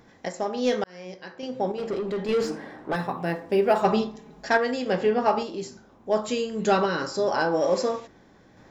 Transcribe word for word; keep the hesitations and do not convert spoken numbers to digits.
As for me, my I think for me to introduce my my favourite hobby currently my favourite hobby is watching drama so I will also